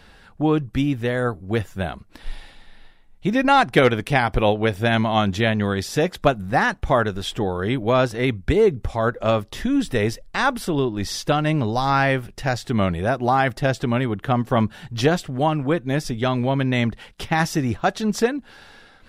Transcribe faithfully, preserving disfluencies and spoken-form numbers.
would be there with them. He did not go to the Capitol with them on January sixth, but that part of the story was a big part of Tuesday's absolutely stunning live testimony. That live testimony would come from just one witness, a young woman named Cassidy Hutchinson,